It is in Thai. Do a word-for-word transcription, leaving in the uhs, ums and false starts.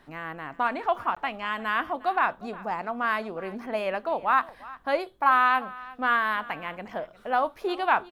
งานอ่ะตอนที่เขาขอแต่งงานนะเขาก็แบบหยิบแหวนออกมาอยู่ริมทะเลแล้วก็บอกว่าเฮ้ยปรางมาแต่งงานกันเถอะแล้วพี่ก็แบบ